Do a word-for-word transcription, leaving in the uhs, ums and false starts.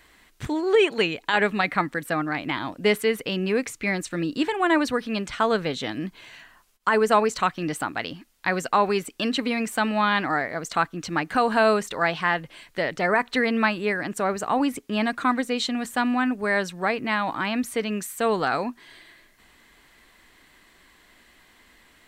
completely out of my comfort zone right now. This is a new experience for me. Even when I was working in television, I was always talking to somebody. I was always interviewing someone, or I was talking to my co-host, or I had the director in my ear. And so I was always in a conversation with someone, whereas right now I am sitting solo.